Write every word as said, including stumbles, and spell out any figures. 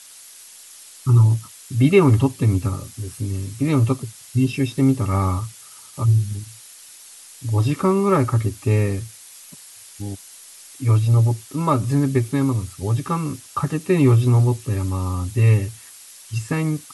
あの、ビデオに撮ってみたらですね、ビデオに撮って編集してみたら、あの、ごじかんぐらいかけて、もうよじ登っ、まあ全然別の山なんですけど、ごじかんかけてよじ登った山で、実際に